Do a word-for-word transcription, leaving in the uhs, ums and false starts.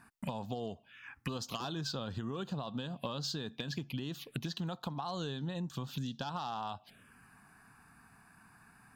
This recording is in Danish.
og hvor både Astralis og Heroic har været med, og også danske Glaive, og det skal vi nok komme meget mere ind på, fordi der har